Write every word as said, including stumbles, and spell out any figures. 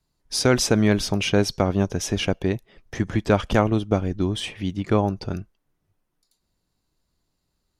Seul Samuel Sánchez parvient à s'échapper, puis plus tard Carlos Barredo suivi d'Igor Antón.